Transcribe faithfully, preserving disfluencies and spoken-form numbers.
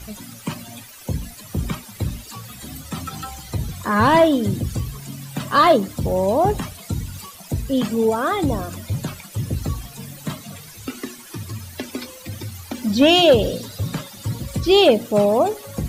I. I for iguana. J. J for